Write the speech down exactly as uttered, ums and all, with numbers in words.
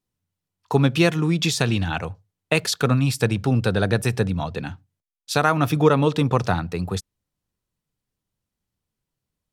Come Pierluigi Salinaro, ex cronista di punta della Gazzetta di Modena. Sarà una figura molto importante in questo